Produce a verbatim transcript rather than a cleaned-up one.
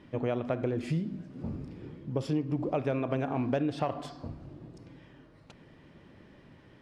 ñu ko yàlla tàggaleel fii ba suñu dugg aljanna bañ a am benn charte